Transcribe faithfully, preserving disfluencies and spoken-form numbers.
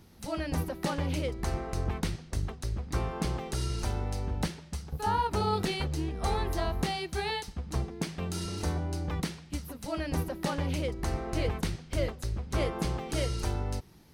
Wohnen ist der volle Hit. Favoriten, unser Favorite. Hier zu wohnen ist der volle Hit. Hit, Hit, Hit, Hit.